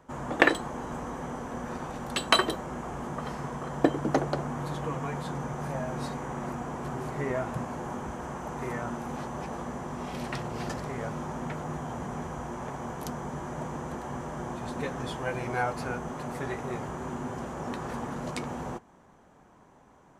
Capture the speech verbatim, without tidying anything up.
Just got to make some repairs here, here, here. Just get this ready now to, to fit it in.